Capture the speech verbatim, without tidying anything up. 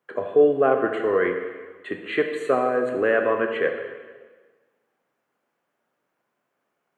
a whole laboratory to chip-size lab on a chip.